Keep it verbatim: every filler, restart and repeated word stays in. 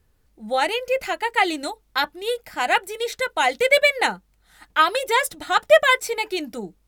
Warranty থাকাকালীনও আপনি এই খারাপ জিনিসটা পাল্টে দেবেন না? আমি জাস্ট ভাবতে পারছি না কিন্তু!